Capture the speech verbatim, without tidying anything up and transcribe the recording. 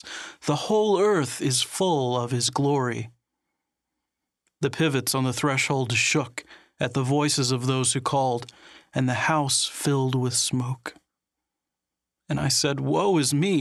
The whole earth is full of his glory. The pivots on the threshold shook at the voices of those who called, and the house filled with smoke. And I said, "Woe is me!